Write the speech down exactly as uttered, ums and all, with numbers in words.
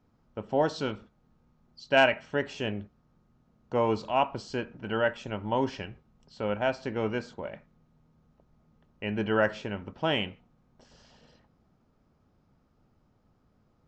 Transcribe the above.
the force of static friction goes opposite the direction of motion, so it has to go this way, in the direction of the plane.